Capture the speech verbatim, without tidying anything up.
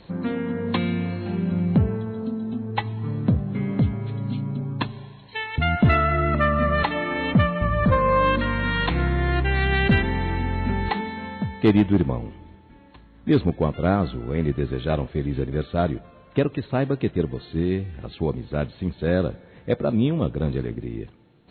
Querido irmão, mesmo com atraso em lhe desejar um feliz aniversário, quero que saiba que ter você, a sua amizade sincera, é para mim uma grande alegria.